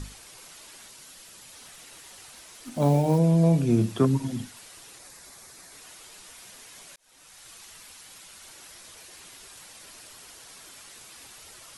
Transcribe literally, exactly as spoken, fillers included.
Oh, gitu.